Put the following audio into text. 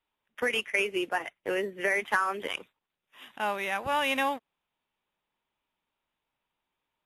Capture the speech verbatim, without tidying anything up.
pretty crazy, but it was very challenging. Oh, yeah. Well, you know,